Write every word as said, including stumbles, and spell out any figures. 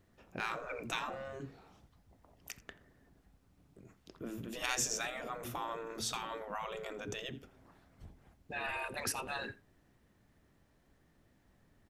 Ähm, dann, wie heißt die Sängerin vom Song Rolling in the Deep? Äh, Dings hatte